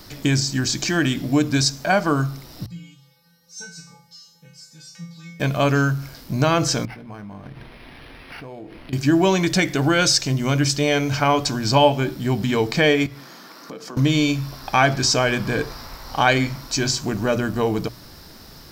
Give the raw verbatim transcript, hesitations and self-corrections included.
is your security. Would this ever be sensical? It's just complete and utter nonsense in my mind. So if you're willing to take the risk and you understand how to resolve it, you'll be okay. But for me, I've decided that I just would rather go with the